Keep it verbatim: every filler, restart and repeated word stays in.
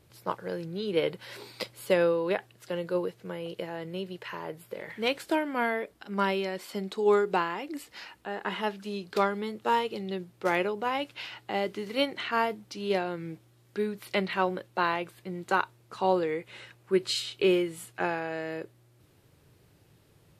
it's not really needed. So yeah, it's gonna go with my uh, navy pads there. Next are my, my uh, Centaur bags. Uh, I have the garment bag and the bridal bag. Uh, they didn't have the um, boots and helmet bags in that color, which is uh,